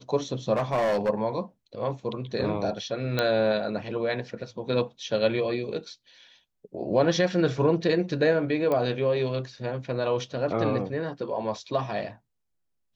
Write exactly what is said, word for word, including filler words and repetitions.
كورس بصراحة برمجة، تمام، فرونت اند، اه. علشان آه، انا حلو يعني في الرسم وكده، وكنت شغال يو اي يو اكس. وانا شايف ان الفرونت اند دايما بيجي بعد اليو اي يو اكس، فاهم؟ فانا لو اشتغلت اه. الاتنين هتبقى مصلحة يعني.